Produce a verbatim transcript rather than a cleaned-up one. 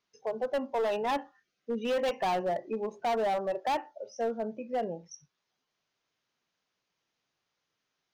quan tot empolainat fugia de casa i buscava al mercat els seus antics amics.